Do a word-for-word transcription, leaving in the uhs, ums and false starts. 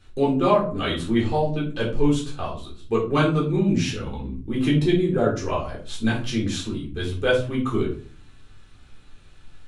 On dark nights, we halted at post houses, but when the moon shone, we continued our drive, snatching sleep as best we could.